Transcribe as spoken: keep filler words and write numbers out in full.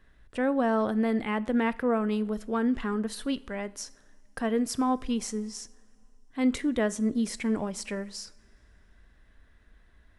Stir well and then add the macaroni with one pound of sweetbreads, cut in small pieces, and two dozen Eastern oysters.